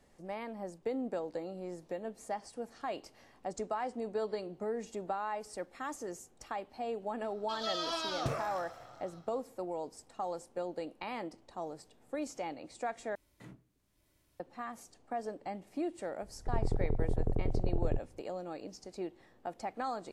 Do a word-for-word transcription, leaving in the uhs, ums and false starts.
The man has been building. He's been obsessed with height. As Dubai's new building, Burj Dubai, surpasses Taipei one oh one and the C N Tower as both the world's tallest building and tallest freestanding structure. The past, present, and future of skyscrapers with Anthony Wood of the Illinois Institute of Technology.